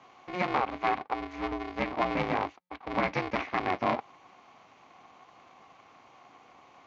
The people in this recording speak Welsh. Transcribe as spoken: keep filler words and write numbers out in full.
i ymarfer am flwyddyn o leiaf, a wedyn dechrau meddwl